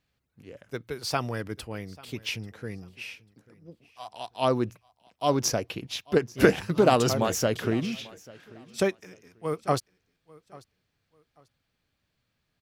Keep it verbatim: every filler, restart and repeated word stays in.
Yeah, the, somewhere between somewhere kitsch and cringe. I, I would, I would say kitsch, but yeah. but, but others totally might say cringe. So, well, I was.